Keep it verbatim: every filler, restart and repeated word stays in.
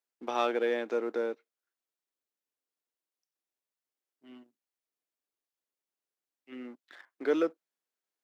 भाग रहे हैं इधर-उधर। हुँ। हुँ, गलत